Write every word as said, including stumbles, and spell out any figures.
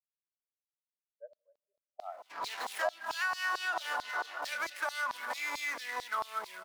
Every time I'm leaning on you,